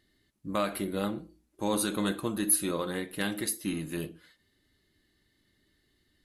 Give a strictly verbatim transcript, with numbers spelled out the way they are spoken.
Buckingham pose come condizione che anche Stevie